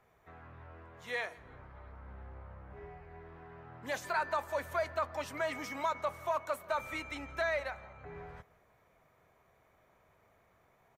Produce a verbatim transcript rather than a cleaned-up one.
Yeah. Minha estrada foi feita com os mesmos motherfuckers da vida inteira.